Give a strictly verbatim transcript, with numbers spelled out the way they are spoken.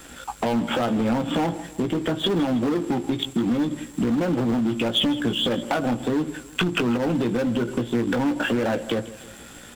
Hommes, femmes et enfants étaient assez nombreux pour exprimer les mêmes revendications que celles avancées tout au long des vingt-deux précédents Hirak.